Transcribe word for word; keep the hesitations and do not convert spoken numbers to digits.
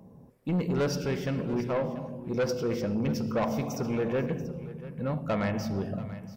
In illustration we have illustration means graphics related you know commands we have.